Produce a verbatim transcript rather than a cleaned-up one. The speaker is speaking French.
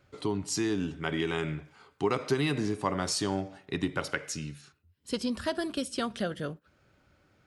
Tourne-t-il, Marie-Hélène, pour obtenir des informations et des perspectives? C'est une très bonne question, Claudio.